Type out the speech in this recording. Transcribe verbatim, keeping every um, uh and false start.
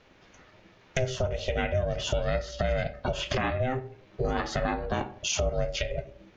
Es originario del sudeste de Australia, Nueva Zelanda, sur de Chile.